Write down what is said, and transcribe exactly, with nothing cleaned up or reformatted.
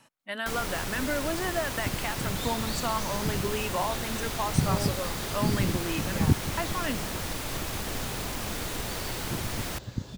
And I love that. Remember, was it that, that Catherine Coleman song, Only Believe, All Things Are Possible? Possible. Only Believe. And yeah. I just wanted...